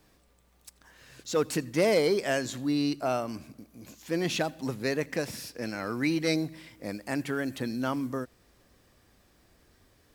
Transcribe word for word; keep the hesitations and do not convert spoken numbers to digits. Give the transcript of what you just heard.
So today, as we um, finish up Leviticus in our reading and enter into Numbers,